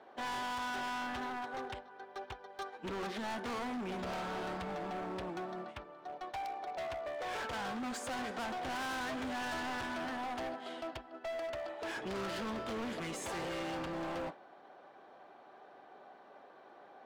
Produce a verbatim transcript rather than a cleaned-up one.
Nós já dominamos as nossas batalhas, nós juntos vencemos.